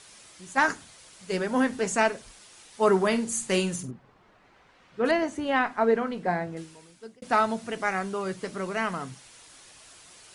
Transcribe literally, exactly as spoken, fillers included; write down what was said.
Quizás debemos empezar por Gwen Stensby. Yo le decía a Verónica en el momento en que estábamos preparando este programa